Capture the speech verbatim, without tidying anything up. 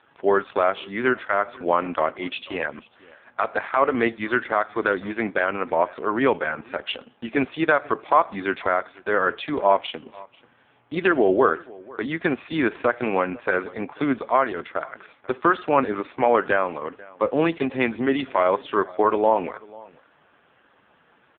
forward slash user tracks one dot H T M at the How to Make User Tracks Without Using Band in a Box or Real Band section. You can see that for pop user tracks, there are two options. Either will work, but you can see the second one says includes audio tracks. The first one is a smaller download, but only contains MIDI files to record along with.